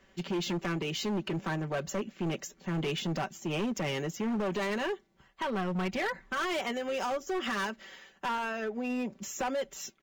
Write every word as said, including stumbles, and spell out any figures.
Education Foundation. You can find their website, phoenix foundation dot c a. Diana's here. Hello, Diana. Hello, my dear. Hi, and then we also have, uh, we Summit